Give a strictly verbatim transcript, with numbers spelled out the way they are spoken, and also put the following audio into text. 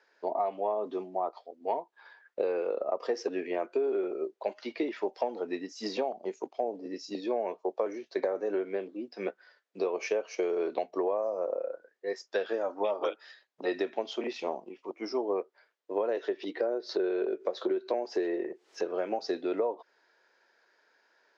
dans un mois, deux mois, trois mois. Euh, après, ça devient un peu compliqué. Il faut prendre des décisions. Il faut prendre des décisions. Il ne faut pas juste garder le même rythme de recherche d'emploi euh, et espérer avoir euh, des, des bonnes solutions. Il faut toujours euh, voilà, être efficace euh, parce que le temps, c'est, c'est vraiment c'est de l'or.